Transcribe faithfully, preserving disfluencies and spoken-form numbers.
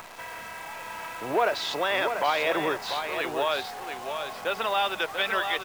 What a slam what a by slam Edwards. It really was. It really was. Doesn't allow the defender to get